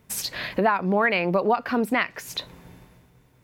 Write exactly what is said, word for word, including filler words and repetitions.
that morning. But what comes next?